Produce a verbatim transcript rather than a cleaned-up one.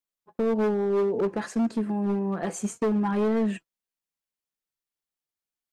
rapport aux, aux personnes qui vont assister au mariage.